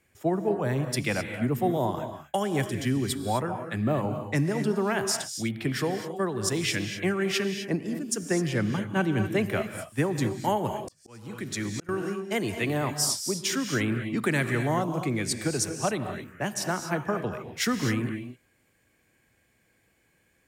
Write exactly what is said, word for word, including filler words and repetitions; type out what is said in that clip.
Affordable way to get a beautiful lawn. All you have to do is water and mow, and they'll do the rest. Weed control, fertilization, aeration, and even some things you might not even think of. They'll do all of it. Well, you could do literally anything else. With TruGreen, you can have your lawn looking as good as a putting green. That's not hyperbole. TruGreen